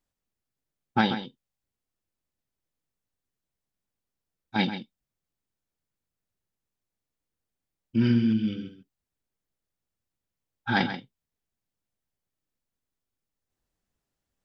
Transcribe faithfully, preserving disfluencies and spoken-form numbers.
はい。はい。うーん。はい。